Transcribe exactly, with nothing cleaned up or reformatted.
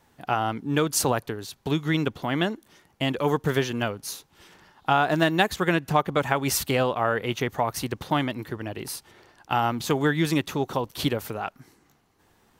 um, node selectors, blue-green deployment, and over-provisioned nodes. Uh, and then next, we're going to talk about how we scale our H A proxy deployment in Kubernetes. Um, so we're using a tool called Kita for that.